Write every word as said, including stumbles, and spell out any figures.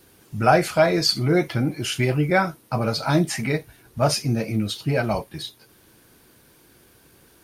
Bleifreies Löten ist schwieriger, aber das einzige, was in der Industrie erlaubt ist.